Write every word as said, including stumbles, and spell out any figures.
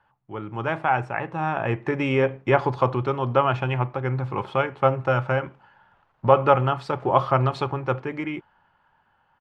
والمدافع ساعتها هيبتدي ي- ياخد خطوتين قدام عشان يحطك انت في الاوفسايد، فانت فاهم، بدر نفسك واخر نفسك وانت بتجري.